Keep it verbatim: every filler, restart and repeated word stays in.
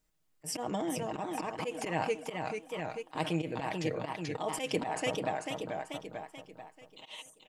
It's not mine. It's not mine. I, I picked it up. Picked it up. Picked it up. I can give it back to her. I'll take it back. Take it back. Take it back. Take it back. Take it back. Take it back.